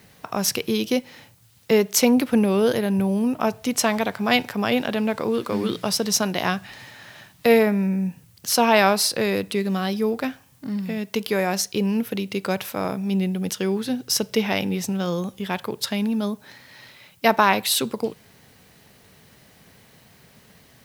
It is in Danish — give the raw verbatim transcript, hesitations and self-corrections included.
og skal ikke øh, tænke på noget eller nogen, og de tanker, der kommer ind, kommer ind, og dem, der går ud, går ud, og så er det sådan, det er. Øhm, så har jeg også øh, dyrket meget yoga. Mm. Øh, det gjorde jeg også inden, fordi det er godt for min endometriose, så det har jeg egentlig sådan været i ret god træning med. Jeg er bare ikke super god